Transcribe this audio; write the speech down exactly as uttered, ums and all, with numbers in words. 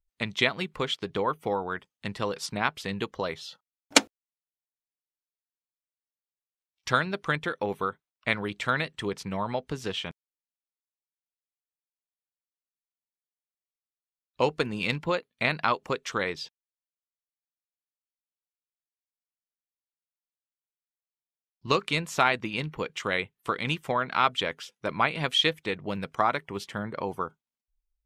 and gently push the door forward until it snaps into place. Turn the printer over and return it to its normal position. Open the input and output trays. Look inside the input tray for any foreign objects that might have shifted when the product was turned over.